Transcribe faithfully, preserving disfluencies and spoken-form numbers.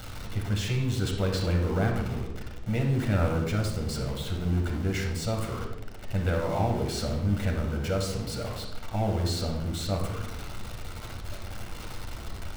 If machines displace labor rapidly, men who cannot adjust themselves to the new condition suffer, and there are always some who cannot adjust themselves, always some who suffer.